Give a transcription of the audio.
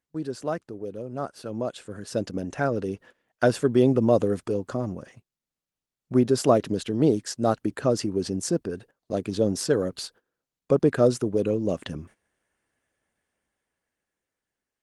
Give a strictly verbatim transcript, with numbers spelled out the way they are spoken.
We disliked the widow not so much for her sentimentality as for being the mother of Bill Conway. We disliked Mister Meeks not because he was insipid, like his own syrups, but because the widow loved him.